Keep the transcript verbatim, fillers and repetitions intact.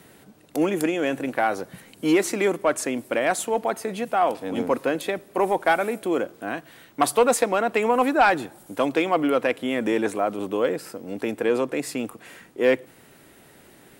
um livrinho entra em casa. E esse livro pode ser impresso ou pode ser digital. O importante é provocar a leitura, né? Mas toda semana tem uma novidade. Então tem uma bibliotequinha deles lá dos dois, um tem três, outro tem cinco. É,